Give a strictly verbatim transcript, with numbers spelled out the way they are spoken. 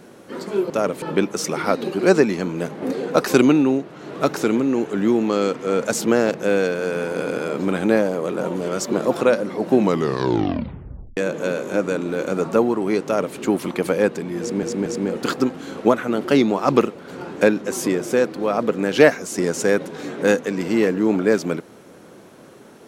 تعرف بالإصلاحات وغيره، هذا اللي يهمنا أكثر منه أكثر منه اليوم أسماء من هنا ولا أسماء أخرى. الحكومة لا هذا هذا الدور، وهي تعرف تشوف الكفاءات اللي اسمها اسمها اسمها وتخدم، ونحن نقيموا عبر السياسات وعبر نجاح السياسات اللي هي اليوم لازمة.